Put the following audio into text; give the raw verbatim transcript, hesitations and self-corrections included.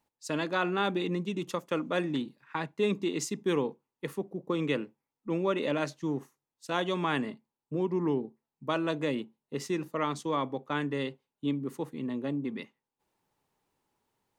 Senegal naɓe ene jiɗi coftal ɓalli ha tengti e sipiro e fukku koyngel ɗum waɗi Elas Diouf, Sadio Mane, Modou Lo, Balla Gaye e Sil François Bocandé yimɓe fof ina gandi ɓe.